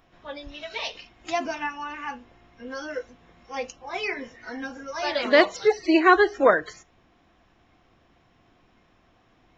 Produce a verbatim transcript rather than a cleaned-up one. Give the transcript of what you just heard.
wanted me to make. Yeah, but I want to have another, like, layers, another layer. Let's just see how this works.